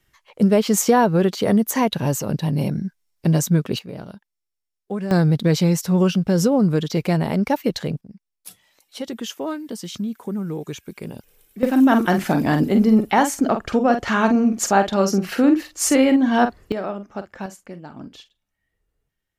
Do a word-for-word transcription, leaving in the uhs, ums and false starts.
In welches Jahr würdet ihr eine Zeitreise unternehmen, wenn das möglich wäre? Oder mit welcher historischen Person würdet ihr gerne einen Kaffee trinken? Ich hätte geschworen, dass ich nie chronologisch beginne. Wir fangen mal am Anfang an. In den ersten Oktobertagen zweitausendfünfzehn habt ihr euren Podcast gelauncht.